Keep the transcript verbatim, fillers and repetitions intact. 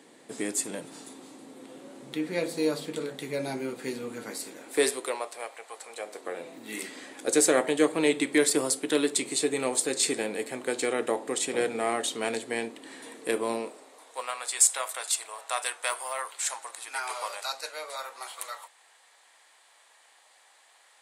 পেয়েছিলেন? ডিপিআরসি হসপিটালের ঠিকানা আমি ফেসবুকে পাইছিলাম। ফেসবুকের মাধ্যমে আপনি প্রথম জানতে পারেন? জি। আচ্ছা স্যার, আপনি যখন এই ডিপিআরসি হসপিটালে চিকিৎসাধীন অবস্থায় ছিলেন, এখানকার যারা ডক্টর ছিলেন, নার্স, ম্যানেজমেন্ট এবং অন্যান্য যে স্টাফরা ছিল, তাদের ব্যবহার সম্পর্কে যদি একটু বলেন। তাদের ব্যবহার মাশাআল্লাহ